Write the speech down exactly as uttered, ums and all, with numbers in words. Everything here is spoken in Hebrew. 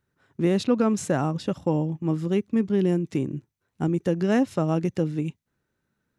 ויש לו גם שיער שחור, מבריק מבריליאנטין. המתאגרף הרג את אבי.